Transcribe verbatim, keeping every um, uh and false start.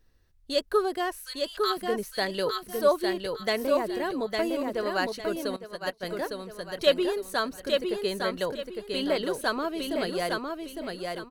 ఎక్కువగా ఆఫ్ఘనిస్తాన్లో సోవియట్ దండయాత్ర ముప్పై ఎనిమిదవ వార్షికోత్సవం సందర్భంగా చెబియన్ సాంస్కృతిక కేంద్రంలో పిల్లలు సమావేశమయ్యారు.